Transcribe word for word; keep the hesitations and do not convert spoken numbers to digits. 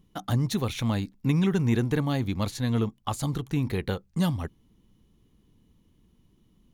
അഞ്ച് വർഷമായി നിങ്ങളുടെ നിരന്തരമായ വിമർശനങ്ങളും അസംതൃപ്തിയും കേട്ട് ഞാൻ മ